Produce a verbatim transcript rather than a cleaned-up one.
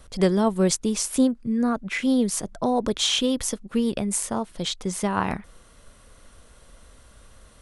To the lovers, they seemed not dreams at all, but shapes of greed and selfish desire.